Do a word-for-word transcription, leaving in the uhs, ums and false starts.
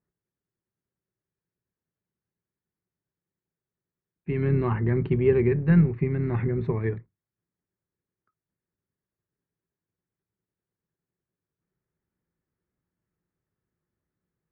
في منه أحجام كبيرة جدا وفي منه أحجام صغيرة.